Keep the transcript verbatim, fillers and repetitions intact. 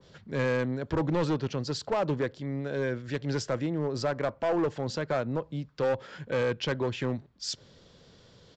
prognozy dotyczące składu, w jakim, w jakim zestawieniu zagra Paulo Fonseca, no i to, czego się